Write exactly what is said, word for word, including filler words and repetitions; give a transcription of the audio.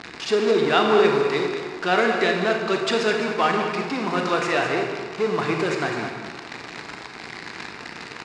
आश्चर्य यामुळे होते कारण त्यांना कच्छसाठी पाणी किती महत्त्वाचे आहे हे माहीतच नाही.